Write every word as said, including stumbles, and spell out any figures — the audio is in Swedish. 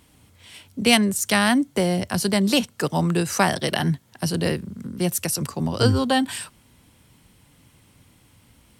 Den ska inte, alltså den läcker om du skär i den. Alltså det är vätska som kommer ur den.